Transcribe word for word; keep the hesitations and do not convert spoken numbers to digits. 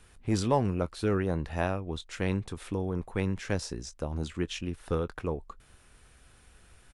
His long, luxuriant hair was trained to flow in quaint tresses down his richly furred cloak.